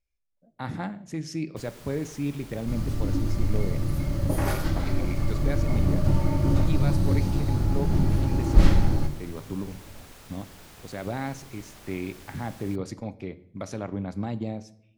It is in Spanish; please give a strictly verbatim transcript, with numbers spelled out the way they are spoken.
Ajá, sí, sí, o sea, puedes ir literalmente, por así decirlo, de, eh, te hospedas en ella y vas, por ejemplo, un fin de semana, te digo, a Tulum, ¿no? O sea, vas, este, ajá, te digo, así como que vas a las ruinas mayas,